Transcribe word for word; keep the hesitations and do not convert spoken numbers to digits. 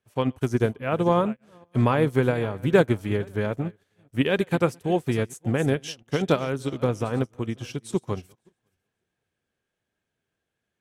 von Präsident Erdogan. Im Mai will er ja wiedergewählt werden. Wie er die Katastrophe jetzt managt, könnte also über seine politische Zukunft